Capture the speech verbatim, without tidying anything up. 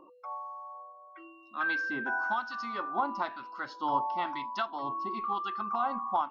Let me see. The quantity of one type of crystal can be doubled to equal the combined quantity